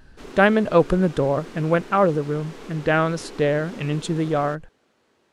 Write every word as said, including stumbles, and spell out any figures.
Diamond opened the door and went out of the room and down the stair and into the yard.